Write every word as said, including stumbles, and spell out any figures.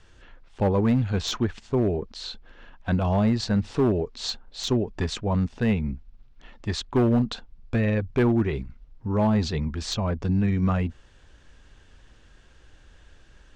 Following her swift thoughts, and eyes and thoughts sought this one thing, this gaunt, bare building rising beside the new made